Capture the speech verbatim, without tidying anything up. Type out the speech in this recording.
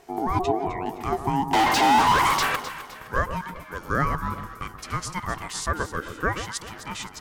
Legendary F A eighteen. Rugged, reliable, and tested under some of our harshest conditions.